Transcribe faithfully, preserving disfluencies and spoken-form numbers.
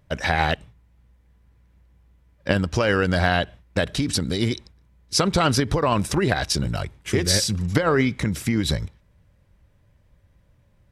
a hat, and the player in the hat that keeps him. They, sometimes they put on three hats in a night. True it's that. Very confusing.